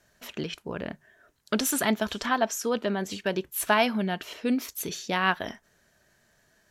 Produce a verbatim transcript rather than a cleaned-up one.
veröffentlicht wurde. Und das ist einfach total absurd, wenn man sich überlegt, zweihundertfünfzig Jahre.